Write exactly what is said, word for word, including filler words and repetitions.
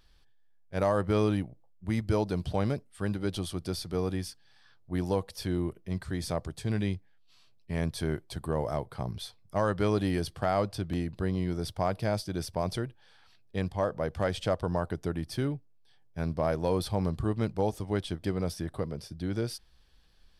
At Our Ability, we build employment for individuals with disabilities. We look to increase opportunity and to, to grow outcomes. Our Ability is proud to be bringing you this podcast. It is sponsored in part by Price Chopper Market thirty-two and by Lowe's Home Improvement, both of which have given us the equipment to do this.